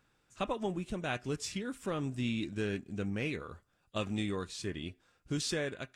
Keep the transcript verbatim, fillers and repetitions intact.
How about when we come back, let's hear from the, the, the mayor of New York City, who said a